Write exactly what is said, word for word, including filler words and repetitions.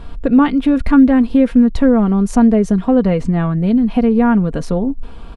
But mightn't you have come down here from the Turon on Sundays and holidays now and then and had a yarn with us all?